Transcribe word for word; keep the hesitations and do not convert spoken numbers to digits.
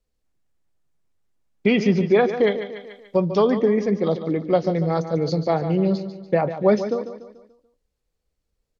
Sí, si supieras que con todo y que dicen que las películas animadas tal vez son para niños, te apuesto